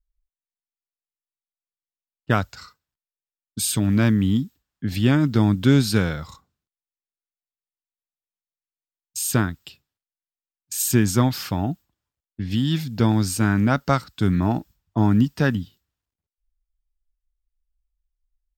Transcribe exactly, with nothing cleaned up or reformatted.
quatre. Son ami vient dans deux heures. cinq. Ses enfants vivent dans un appartement en Italie.